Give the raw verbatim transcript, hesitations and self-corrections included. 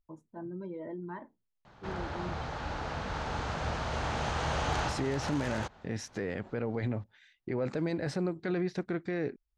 Mostrando mayoría del mar y luego Sí, esa mera. Este, pero bueno, igual también, esa nunca la he visto, creo que